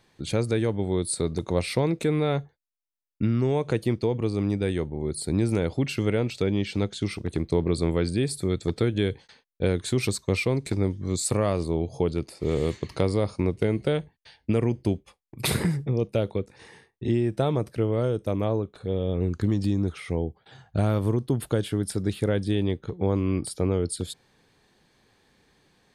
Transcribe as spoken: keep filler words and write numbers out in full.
Сейчас доебываются до Квашонкина, но каким-то образом не доебываются. Не знаю, худший вариант, что они еще на Ксюшу каким-то образом воздействуют. В итоге э, Ксюша с Квашонкиным сразу уходят э, под Казах на ТНТ, на Рутуб. Вот так вот. И там открывают аналог э, комедийных шоу. А в Рутуб вкачивается до хера денег, он становится...